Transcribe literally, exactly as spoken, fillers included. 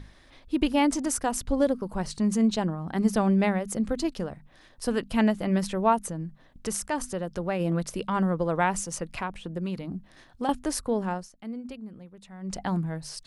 He began to discuss political questions in general and his own merits in particular, so that Kenneth and Mister Watson, disgusted at the way in which the Honorable Erastus had captured the meeting, left the schoolhouse and indignantly returned to Elmhurst.